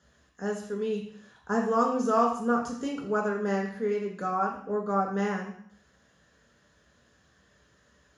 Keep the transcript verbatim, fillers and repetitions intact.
As for me, I've long resolved not to think whether man created God or God man.